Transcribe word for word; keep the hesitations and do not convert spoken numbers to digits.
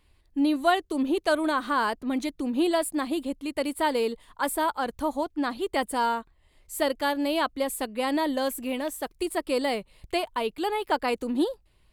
निव्वळ तुम्ही तरुण आहात म्हणजे तुम्ही लस नाही घेतली तरी चालेल असा अर्थ होत नाही त्याचा. सरकारने आपल्या सगळ्यांना लस घेणं सक्तीचं केलंय ते ऐकलं नाही का काय तुम्ही?